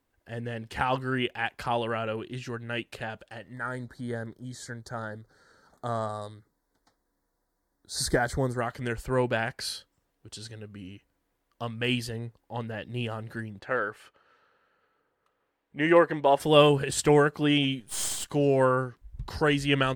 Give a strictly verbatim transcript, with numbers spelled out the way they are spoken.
And then Calgary at Colorado is your nightcap at nine p.m. Eastern time. Um, Saskatchewan's rocking their throwbacks, which is going to be amazing on that neon green turf. New York and Buffalo historically score crazy amounts